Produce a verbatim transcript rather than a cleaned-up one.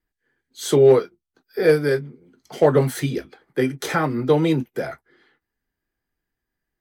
så eh, har de fel. Det kan de inte.